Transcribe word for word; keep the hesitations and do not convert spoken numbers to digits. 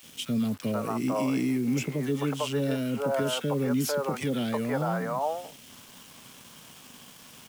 że na to. Że na to. I, i muszę powiedzieć, muszę powiedzieć że, że po pierwsze rolnicy popierają, popierają